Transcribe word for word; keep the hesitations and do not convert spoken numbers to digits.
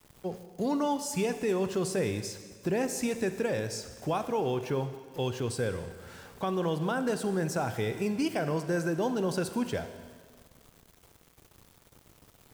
uno siete ocho seis, tres siete tres, cuatro ocho ocho cero. Cuando nos mandes un mensaje, indícanos desde dónde nos escucha.